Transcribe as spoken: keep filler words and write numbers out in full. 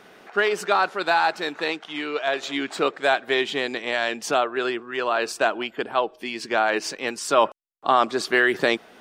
Praise God for that, and thank you as you took that vision and uh, really realized that we could help these guys. And so um, just very thankful